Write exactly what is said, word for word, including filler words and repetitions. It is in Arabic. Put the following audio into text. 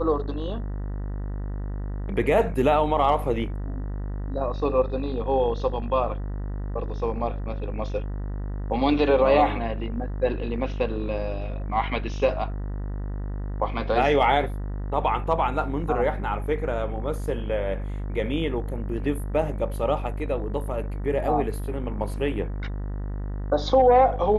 الأردنية. بجد؟ لا، اول مره اعرفها دي. لا، أصول أردنية، هو وصبا مبارك. برضه صبا مبارك مثل مصر. ومنذر اه، الرياحنة اللي مثل اللي مثل آه، مع أحمد السقا وأحمد عز. ايوه عارف. طبعا طبعا، لا منذر آه. ريحنا على فكره ممثل آه، جميل، وكان بيضيف بهجه بصراحه كده، واضافه كبيره قوي آه. للسينما المصريه. بس هو هو